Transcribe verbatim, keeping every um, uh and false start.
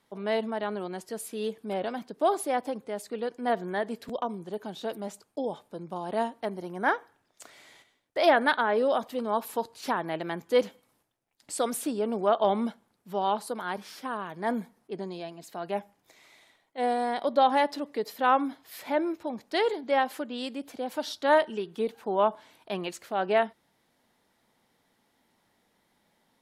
kommer Marianne Rones til å si mer om etterpå, så jeg tenkte jeg skulle nevne de to andre kanskje mest åpenbare endringene. Det ene er jo at vi nå har fått kjerneelementer som sier noe om hva som er kjernen i det nye engelskfaget. Eh, og da har jeg trukket fram fem punkter. Det er fordi de tre første ligger på engelskfaget.